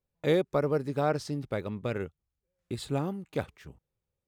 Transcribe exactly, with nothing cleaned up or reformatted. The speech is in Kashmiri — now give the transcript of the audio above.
اے پروردگار سٕنٛدۍ پیغمبر، اسلام کیٛاہ چھُ؟